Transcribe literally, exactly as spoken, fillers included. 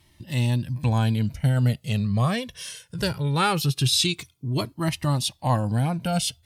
and blind impairment in mind that allows us to seek what restaurants are around us